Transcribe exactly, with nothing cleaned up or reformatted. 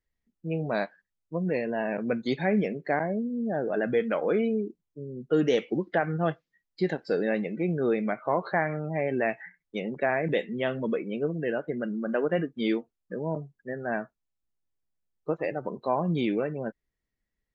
Nhưng mà vấn đề là mình chỉ thấy những cái à, gọi là bề nổi, ừ, tươi đẹp của bức tranh thôi, chứ thật sự là những cái người mà khó khăn hay là những cái bệnh nhân mà bị những cái vấn đề đó thì mình mình đâu có thấy được nhiều, đúng không? Nên là có thể là vẫn có nhiều đó, nhưng mà